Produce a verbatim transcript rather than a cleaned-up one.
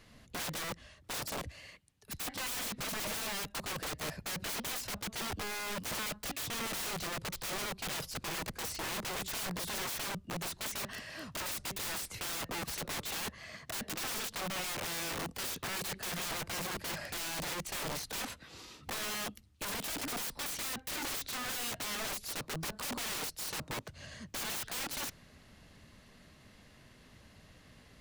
jeden procent. W takim razie porozmawiamy o konkretach. Proszę Państwa, potem fanatycznie nachodzimy pod wpływem kierowców Monte Cassino. Policzyła duża dyskusja o bezpieczeństwie w Sopocie. To zresztą była też ciekawa na prawinkach dla licealistów. Zwróciła taka dyskusja, czym właściwie jest Sopot, dla kogo jest Sopot, dla mieszkańców